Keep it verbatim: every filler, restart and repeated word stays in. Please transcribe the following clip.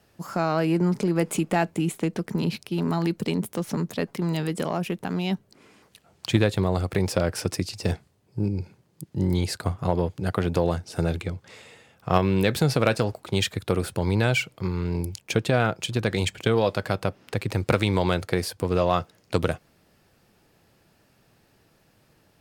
Jednotlivé citáty z tejto knižky Malý princ, to som predtým nevedela, že tam je. Čítajte Malého princa, ak sa cítite nízko alebo akože dole s energiou. Um, ja by som sa vrátil ku knižke, ktorú spomínaš. Um, čo ťa, čo ťa tak inšpirovalo, taká tá, taký ten prvý moment, kedy si povedala, dobre,